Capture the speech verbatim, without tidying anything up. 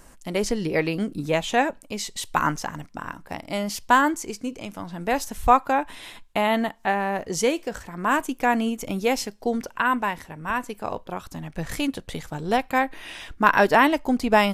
En deze leerling, Jesse, is Spaans aan het maken. En Spaans is niet een van zijn beste vakken. En uh, zeker grammatica niet. En Jesse komt aan bij een grammatica opdracht. En hij begint op zich wel lekker. Maar uiteindelijk komt hij bij een